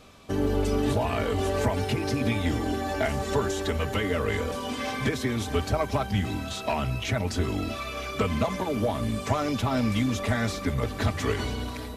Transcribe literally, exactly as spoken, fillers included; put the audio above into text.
Live from K T V U and first in the Bay Area, this is the ten o'clock news on Channel two, the number one primetime newscast in the country.